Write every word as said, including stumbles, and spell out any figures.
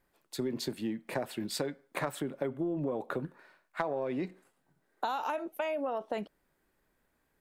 to interview Catherine. So, Catherine, a warm welcome. How are you? Uh, I'm very well, thank you.